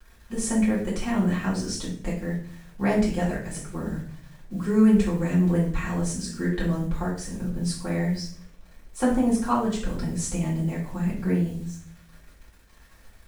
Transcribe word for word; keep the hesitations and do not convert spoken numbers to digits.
The center of the town, the houses stood thicker, ran together as it were, grew into rambling palaces grouped among parks and open squares, something as college buildings stand in their quiet greens.